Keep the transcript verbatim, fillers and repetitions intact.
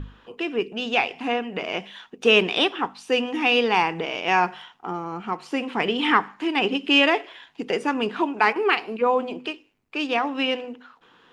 cái việc đi dạy thêm để chèn ép học sinh hay là để uh, học sinh phải đi học thế này thế kia đấy, thì tại sao mình không đánh mạnh vô những cái cái giáo viên